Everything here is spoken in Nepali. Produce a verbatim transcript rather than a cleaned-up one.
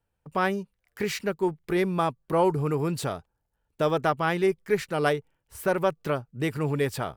तपाईँ कृष्णको प्रेममा प्रौढ हुनुहुन्छ तब तपाईँले कृष्णलाई सर्वत्र देख्नुहुनेछ।